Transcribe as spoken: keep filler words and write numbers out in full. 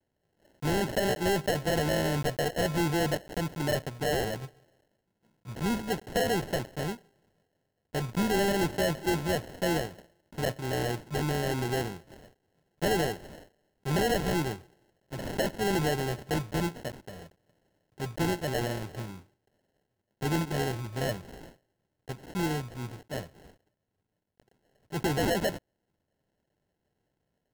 News has been known that everywhere that Simpson has bad. Due to the setting Simpson, the Deuteronomy says is just saying, recognize the man in the wilderness. Anyways, the man of Hindu, especially in the wilderness, they didn't set bad. They didn't analyze him. They didn't analyze his death. But here Jesus said. Because that